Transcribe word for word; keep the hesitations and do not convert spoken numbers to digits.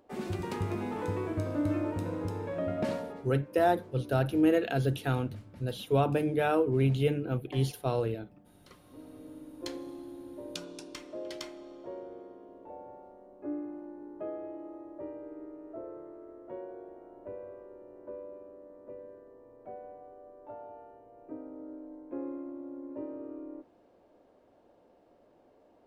Richtag was documented as a count in the Schwabengau region of Eastphalia.